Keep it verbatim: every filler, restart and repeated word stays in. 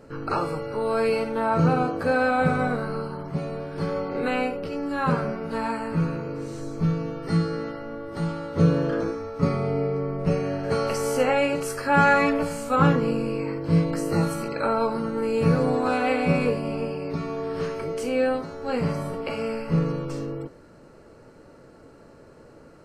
of a boy and of a girl making a mess. I say it's kind of funny, cause that's the only way I can deal with it.